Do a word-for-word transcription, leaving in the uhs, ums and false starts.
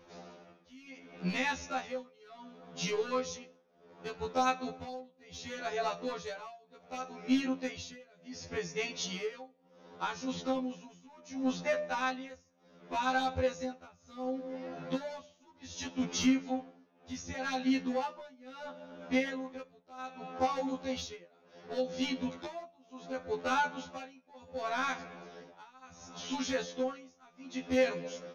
que nesta reunião de hoje, o deputado Paulo Teixeira, relator geral, o deputado Miro Teixeira, vice-presidente, e eu, ajustamos os últimos detalhes para a apresentação do substitutivo que será lido amanhã pelo deputado Paulo Teixeira, ouvindo todos os deputados para incorporar as sugestões a fim de termos